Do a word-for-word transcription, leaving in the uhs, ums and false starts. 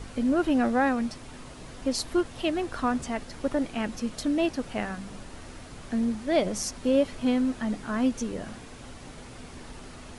In moving around, his foot came in contact with an empty tomato can, and this gave him an idea.